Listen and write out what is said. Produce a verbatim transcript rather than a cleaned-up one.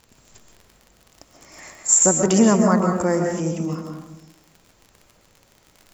сабрина маленькая ведьма